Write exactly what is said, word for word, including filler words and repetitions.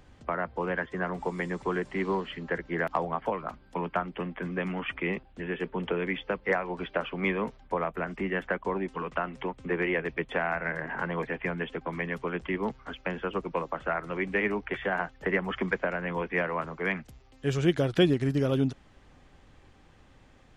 para poder asinar un convenio colectivo sin ter que ir a unha folga. Por lo tanto, entendemos que, desde ese punto de vista, é algo que está asumido pola plantilla este acordo e, por lo tanto, debería de pechar a negociación deste convenio colectivo ás pensas o que poda pasar no vindeiro, que xa teríamos que empezar a negociar o ano que ven. Eso sí, Cartelle critica a Junta.